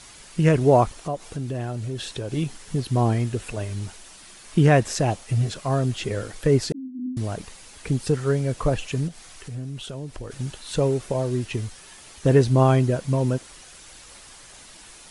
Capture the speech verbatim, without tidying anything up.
He had walked up and down his study, his mind aflame. He had sat in his armchair, facing light, considering a question to him so important, so far-reaching, that his mind at moment